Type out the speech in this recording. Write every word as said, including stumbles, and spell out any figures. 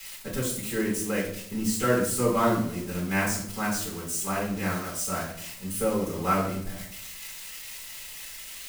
I touched the curate's leg, and he started so violently that a mass of plaster went sliding down outside and fell with a loud impact.